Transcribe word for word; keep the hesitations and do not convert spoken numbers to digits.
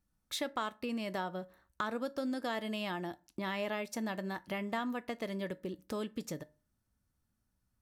ക്ഷ പാർട്ടി നേതാവ് അറുപത്തൊന്നുകാരനെയാണ് ഞായറാഴ്ച നടന്ന രണ്ടാം വട്ട തെരഞ്ഞെടുപ്പിൽ തോൽപ്പിച്ചത്.